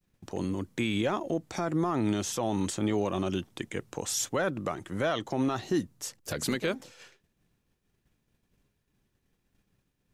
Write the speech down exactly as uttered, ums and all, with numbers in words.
på Nordea och Per Magnusson, senioranalytiker på Swedbank. Välkomna hit. Tack så mycket.